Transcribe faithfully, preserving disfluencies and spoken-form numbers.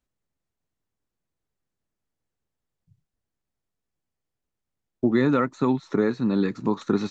Jugué Dark Souls tres en el Xbox trescientos